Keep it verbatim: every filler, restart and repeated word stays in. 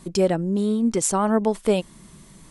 did a mean, dishonorable thing.